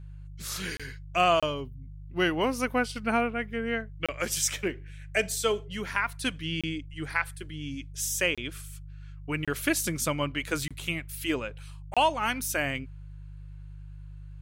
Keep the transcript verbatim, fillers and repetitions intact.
um, wait, what was the question? How did I get here? No, I'm just kidding. And so you have to be, you have to be safe when you're fisting someone because you can't feel it. All I'm saying